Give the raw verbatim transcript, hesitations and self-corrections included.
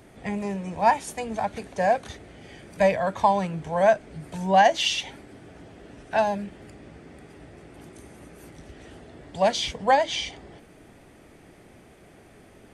And then the last things I picked up, they are calling br blush, um, blush rush.